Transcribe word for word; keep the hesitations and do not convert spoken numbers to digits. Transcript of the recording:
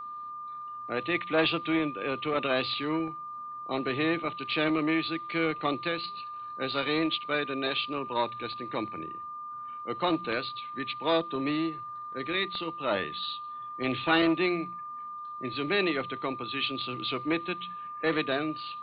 I take pleasure to, uh, to address you on behalf of the Chamber Music uh, Contest as arranged by the National Broadcasting Company, a contest which brought to me a great surprise in finding in so many of the compositions submitted evidence